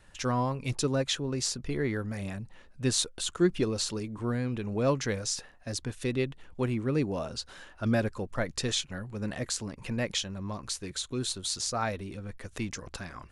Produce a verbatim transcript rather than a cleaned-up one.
strong, intellectually superior man, this scrupulously groomed and well-dressed, as befitted what he really was, a medical practitioner with an excellent connection amongst the exclusive society of a cathedral town.